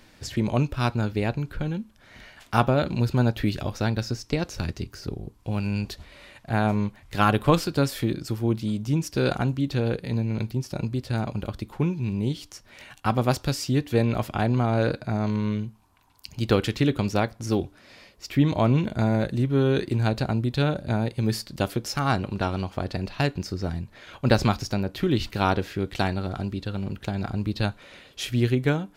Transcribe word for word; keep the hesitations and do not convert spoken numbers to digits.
Stream-On-Partner werden können. Aber muss man natürlich auch sagen, das ist derzeitig so. Und ähm, gerade kostet das für sowohl die DiensteanbieterInnen und Diensteanbieter und auch die Kunden nichts. Aber was passiert, wenn auf einmal ähm, die Deutsche Telekom sagt, so, Stream-On, äh, liebe Inhalteanbieter, äh, ihr müsst dafür zahlen, um darin noch weiter enthalten zu sein. Und das macht es dann natürlich gerade für kleinere Anbieterinnen und kleine Anbieter schwieriger,